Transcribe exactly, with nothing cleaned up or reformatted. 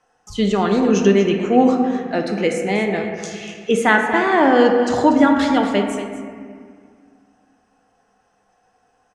studio en ligne où je donnais des cours euh, toutes les semaines. Et ça n'a pas euh, trop bien pris en fait.